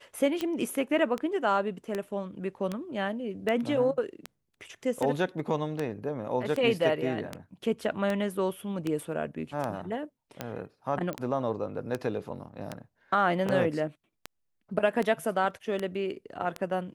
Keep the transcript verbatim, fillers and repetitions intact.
Senin şimdi isteklere bakınca da abi bir telefon bir konum. Yani bence o Aha. küçük testleri Olacak bir konum değil, değil mi? Olacak bir şey der istek değil yani. yani. Ketçap mayonez olsun mu diye sorar büyük Ha. ihtimalle. Evet. Hani Hadi lan oradan der. Ne telefonu yani. aynen Evet. öyle. Bırakacaksa da artık şöyle bir arkadan